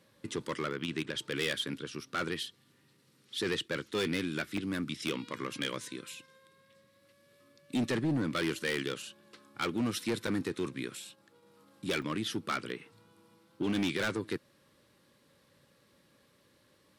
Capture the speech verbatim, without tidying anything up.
hecho por la bebida y las peleas entre sus padres, se despertó en él la firme ambición por los negocios. Intervino en varios de ellos, algunos ciertamente turbios, y al morir su padre, un emigrado que